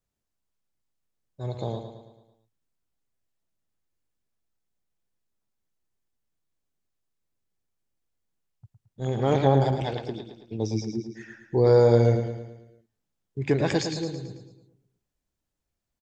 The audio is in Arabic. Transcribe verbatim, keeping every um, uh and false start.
انا كمان. مم، انا كمان بحب الحاجات اللذيذه دي. ويمكن اخر سيزون